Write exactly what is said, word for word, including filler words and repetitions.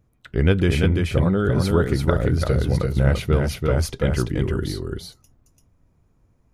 In addition, In addition Garner, Garner is recognized, is recognized as one of Nashville's, Nashville's best, best interviewers. interviewers.